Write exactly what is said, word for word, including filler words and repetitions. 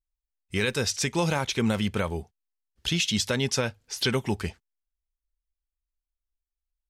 Jedete s cyklohráčkem na výpravu. Příští stanice Středokluky.